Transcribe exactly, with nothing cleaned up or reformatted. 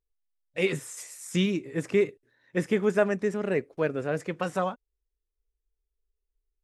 Eh, sí, es que es que justamente eso recuerdo, ¿sabes qué pasaba?